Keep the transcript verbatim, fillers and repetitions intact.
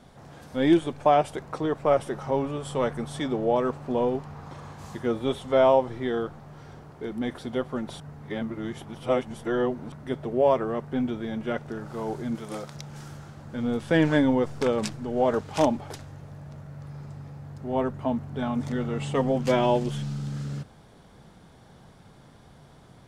And I use the plastic, clear plastic hoses so I can see the water flow, because this valve here, it makes a difference in between the touch stereo, get the water up into the injector, go into the, and the same thing with um, the water pump. Water pump down here, there's several valves.